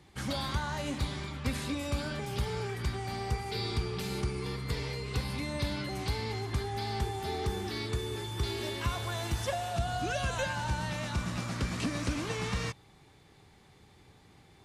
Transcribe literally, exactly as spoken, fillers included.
Cry if you leave me, if you leave me, then I will die.